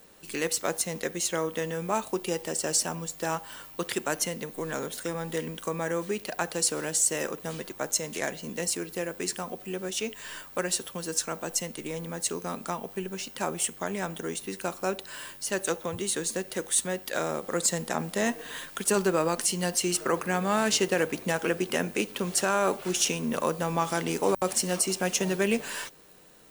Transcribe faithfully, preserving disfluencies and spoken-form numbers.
იგლებს პაციენტების რაოდენობა ხუთი ათას ათს ოცდაოთხი პაციენტი მკურნალობს დღევანდელი მდგომარეობით, ათას ორასზე ოცდაათი პაციენტი არის ინტენსიური თერაპიის განყოფილებაში, ორას ოთხმოცდაცხრა პაციენტი რეანიმაციულ განყოფილებაში, თავისუფალი ამ დროისთვის გახლავთ საწოლფონდის ოცდათექვსმეტ პროცენტამდე. გრძელდება ვაქცინაციის პროგრამა შედარებით ნაკლები ტემპით, თუმცა გუშინ ოდნავ მაღალი იყო ვაქცინაციის მაჩვენებელი.